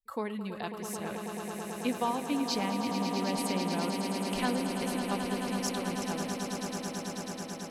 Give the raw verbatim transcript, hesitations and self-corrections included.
Record a new episode. Evolving Gen in the U S A mode. Kelly is an uplifting storyteller.